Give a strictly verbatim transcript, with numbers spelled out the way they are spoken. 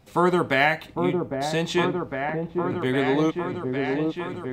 Further back, further back, cinch it, further back, the bigger the loop, further back,